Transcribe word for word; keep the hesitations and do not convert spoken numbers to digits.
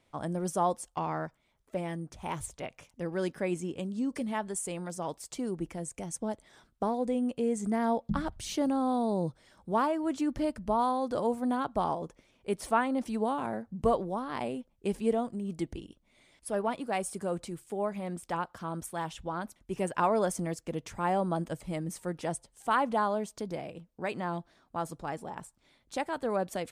and the results are fantastic. They're really crazy, and you can have the same results too, because guess what? Balding is now optional. Why would you pick bald over not bald? It's fine if you are, but why if you don't need to be? So I want you guys to go to forhims.com slash wants because our listeners get a trial month of Hims for just five dollars today, right now, while supplies last. Check out their website